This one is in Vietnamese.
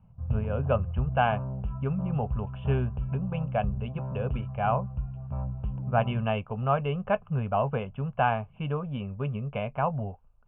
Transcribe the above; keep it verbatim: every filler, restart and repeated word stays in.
người ở gần chúng ta, giống như một luật sư đứng bên cạnh để giúp đỡ bị cáo. Và điều này cũng nói đến cách người bảo vệ chúng ta khi đối diện với những kẻ cáo buộc.